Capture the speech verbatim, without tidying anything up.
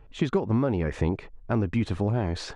She's got the money, I think, and the beautiful house.